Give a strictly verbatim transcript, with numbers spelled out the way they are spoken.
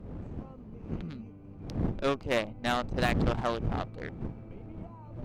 Okay, now to the actual helicopter.